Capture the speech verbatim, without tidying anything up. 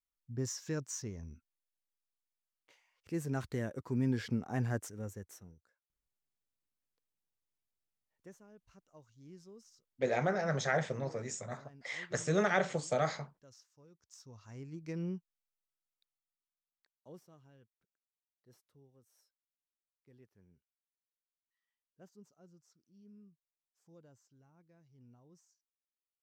bis vierzehn. Ich lese nach der ökumenischen Einheitsübersetzung. Deshalb hat auch Jesus بالأمانة أنا مش عارف النقطة دي الصراحة، بس اللي أنا عارفه الصراحة das Volk zu heiligen, außerhalb des Tores gelitten. Lasst uns also zu ihm vor das Lager hinaus